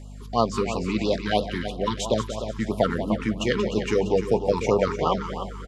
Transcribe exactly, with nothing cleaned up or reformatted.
On social media at Dukes Watch Stuff. You can find our YouTube channel at joe blow football show dot com.